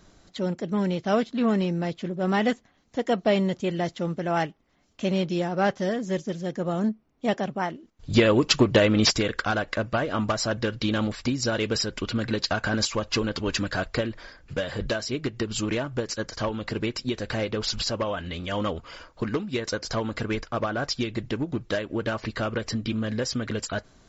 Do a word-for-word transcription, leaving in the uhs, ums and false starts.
ቸውን ቅድመ ሁኔታዎች ሊሆኑ የማይችሉ በማለት ተቀባይነት የላቸውም ብለዋል። ኬኔዲ አባተ ዝርዝር ዘገባውን ያቀርባል። የውጭ ጉዳይ ሚኒስቴር ቃል አቀባይ አምባሳደር ዲና ሙፍቲ ዛሬ በሰጡት መግለጫ ካነሷቸው ነጥቦች መካከል በህዳሴ ግድብ ዙሪያ በጸጥታው ምክር ቤት የተካሄደው ስብሰባ ዋነኛው ነው። ሁሉም የጸጥታው ምክር ቤት አባላት የግድቡ ጉዳይ ወደ አፍሪካ ህብረት እንዲመለስ መግለጻቸው